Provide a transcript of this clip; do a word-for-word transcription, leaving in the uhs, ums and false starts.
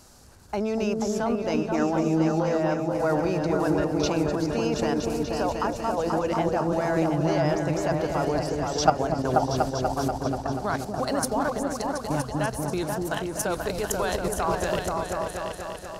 And you need something here when you live where we do in the change of season. So I probably would end up wearing this, except if I was shoveling the water. Right. Well, and it's water resistant. That's the beautiful thing. So if it gets wet, it's all good.